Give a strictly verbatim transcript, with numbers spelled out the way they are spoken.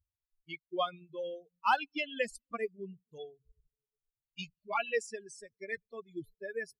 Y cuando alguien les preguntó, ¿y cuál es el secreto de ustedes